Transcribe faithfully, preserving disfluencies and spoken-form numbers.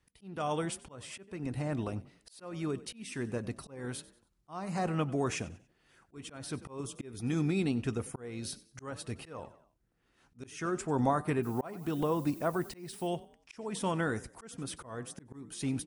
fifteen dollars plus shipping and handling, sell you a t-shirt that declares, "I had an abortion," which I suppose gives new meaning to the phrase, "dress to kill." The shirts were marketed right below the ever-tasteful Choice on Earth Christmas cards the group seems